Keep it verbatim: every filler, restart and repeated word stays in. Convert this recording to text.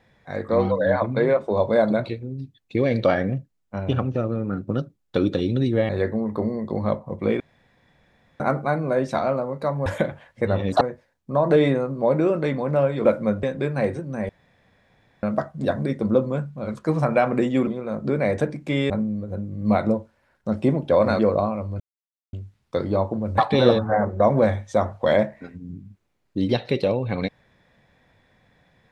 À, có có Còn vẻ mình hợp lý cũng đó, phù hợp với anh cũng đó. kiểu kiểu an toàn á, chứ À, không cho mà con nít tự tiện nó đi ra. à giờ cũng cũng cũng hợp hợp lý. Anh anh lại sợ là mất công khi nào Thì sao nó đi mỗi đứa đi mỗi nơi du lịch, mình đứa này thích này bắt dẫn đi tùm lum á, mà cứ thành ra mình đi du lịch như là đứa này thích cái kia, thành, thành mệt luôn. Mà kiếm một chỗ nào vô đó là mình tự do của mình, dắt cái nó ra mình đón về xong khỏe. ừ, bị dắt cái chỗ hào